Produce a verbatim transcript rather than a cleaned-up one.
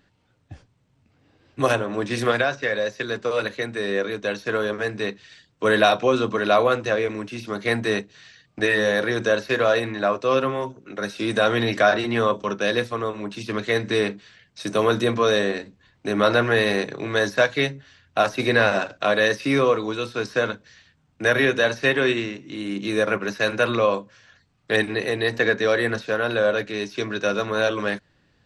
Bueno, muchísimas gracias, agradecerle a toda la gente de Río Tercero, obviamente, por el apoyo, por el aguante. Había muchísima gente de Río Tercero ahí en el autódromo. Recibí también el cariño por teléfono, muchísima gente se tomó el tiempo de, de mandarme un mensaje. Así que nada, agradecido, orgulloso de ser de Río Tercero y, y, y de representarlo en, en esta categoría nacional. La verdad que siempre tratamos de dar lo mejor.